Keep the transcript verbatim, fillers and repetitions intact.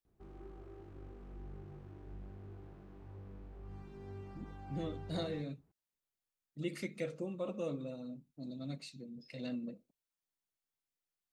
ايوه. ليك في الكرتون برضه ولا ولا مالكش بالكلام ده؟